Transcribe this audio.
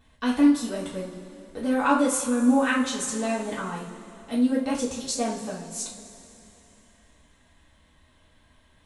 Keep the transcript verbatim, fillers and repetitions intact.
I thank you, Edwin, but there are others who are more anxious to learn than I, and you had better teach them first.